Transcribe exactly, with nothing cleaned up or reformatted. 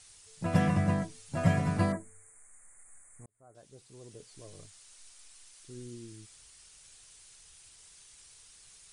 I'll try that just a little bit slower. Three.